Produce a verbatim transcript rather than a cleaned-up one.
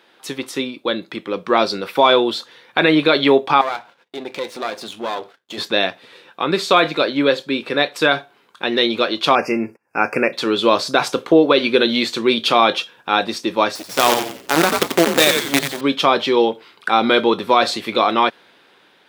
activity when people are browsing the files, and then you got your power indicator lights as well, just there. On this side you got U S B connector, and then you got your charging uh, connector as well. So that's the port where you're going to use to recharge uh, this device itself, and that's the port there to use to recharge your uh, mobile device if you got an iPhone.